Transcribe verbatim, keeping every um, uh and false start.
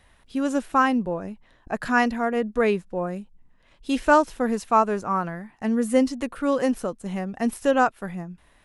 He was a fine boy, a kind-hearted, brave boy. He felt for his father's honor, and resented the cruel insult to him, and stood up for him.